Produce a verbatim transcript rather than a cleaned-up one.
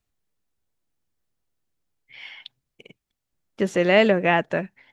Yo soy la de los gatos.